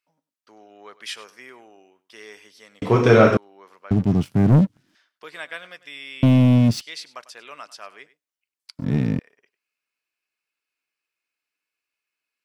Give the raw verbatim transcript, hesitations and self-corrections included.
του επεισοδίου και γενικότερα του ευρωπαϊκού ποδοσφαίρου, που έχει να κάνει με τη σχέση Μπαρτσελώνα-Τσάβη. Ε,